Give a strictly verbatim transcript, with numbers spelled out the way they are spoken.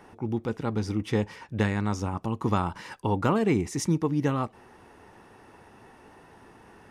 klubu Petra Bezruče Diana Zápalková. O galerii si s ní povídala